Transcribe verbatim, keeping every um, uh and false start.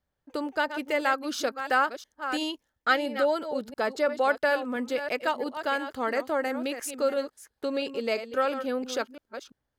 तुमकां कितें लागूं शकता तीं आनी दोन उदकाचे बॉटल म्हणजे एका उदकान थोडें थोडें मिक्स करून तुमी इलॅक्ट्रॉल घेवंक शक